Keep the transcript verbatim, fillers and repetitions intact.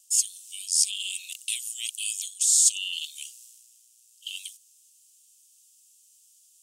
was on every other song on the